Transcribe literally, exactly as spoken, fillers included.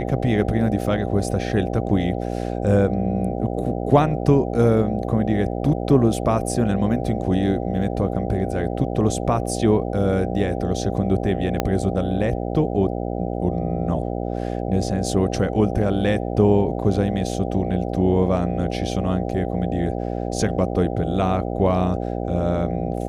capire prima di fare questa scelta qui ehm, qu- quanto ehm, come dire, tutto lo spazio, nel momento in cui io mi metto a camperizzare, tutto lo spazio eh, dietro secondo te viene preso dal letto o, o no? Nel senso, cioè, oltre al letto cosa hai messo tu nel tuo van? Ci sono anche, come dire, serbatoi per l'acqua, ehm,